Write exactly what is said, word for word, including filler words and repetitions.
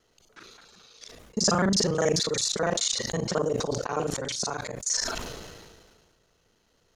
His arms and legs were stretched until they pulled out of their sockets.